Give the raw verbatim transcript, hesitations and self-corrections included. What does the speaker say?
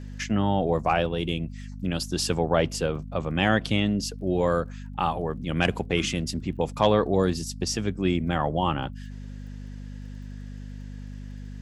or violating, you know, the civil rights of, of Americans or, uh, or, you know, medical patients and people of color, or is it specifically marijuana?